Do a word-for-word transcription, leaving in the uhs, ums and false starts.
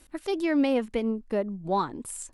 Her figure may have been good once,